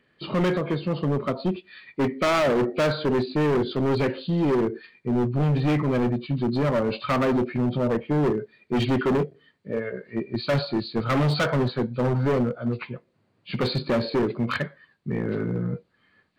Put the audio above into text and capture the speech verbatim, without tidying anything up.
se remettre en question sur nos pratiques et pas et pas se laisser euh, sur nos acquis euh, et nos bons biais qu'on a l'habitude de dire euh, je travaille depuis longtemps avec eux et, et je les connais euh, et, et ça c'est, c'est vraiment ça qu'on essaie d'enlever à, à nos clients. Je sais pas si c'était assez euh, concret mais euh,